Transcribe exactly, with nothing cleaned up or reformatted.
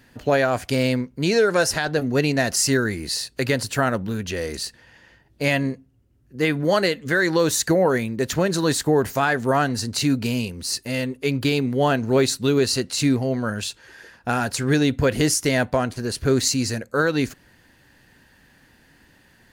playoff game. Neither of us had them winning that series against the Toronto Blue Jays. And they won it very low scoring. The Twins only scored five runs in two games. And in game one, Royce Lewis hit two homers uh, to really put his stamp onto this postseason early.